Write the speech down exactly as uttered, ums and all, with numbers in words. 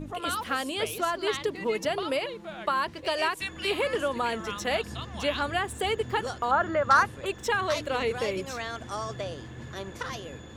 स्थानीय स्वादिष्ट भोजन में पाक कला तेहन रोमांच छैक जे हमरा सदिखन और लेबाक इच्छा होइत रहैत अछि।